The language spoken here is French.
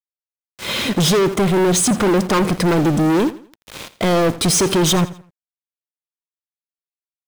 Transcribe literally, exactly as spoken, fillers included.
Je te remercie pour le temps que tu m'as dédié. Euh, tu sais que j'apprécie